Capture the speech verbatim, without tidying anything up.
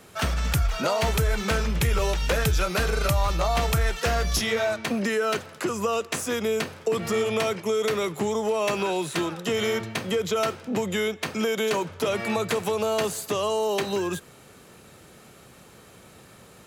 Nave men bilo beje merra nave terciye diğer kızlar senin o tırnaklarına kurban olsun. Gelir geçer bugünleri, çok takma kafana, hasta olur.